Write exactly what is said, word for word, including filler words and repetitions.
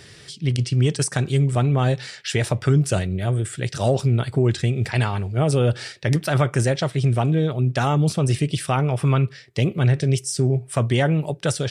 legitimiert ist, kann irgendwann mal schwer verpönt sein. Ja, vielleicht rauchen, Alkohol trinken, keine Ahnung. Ja, also da gibt's einfach gesellschaftlichen Wandel und da muss man sich wirklich fragen, auch wenn man denkt, man hätte nichts zu verbergen, ob das so